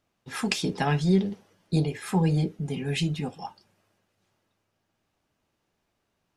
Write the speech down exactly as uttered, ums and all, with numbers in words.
Fouquier-Tinville, il est fourrier des logis du roi.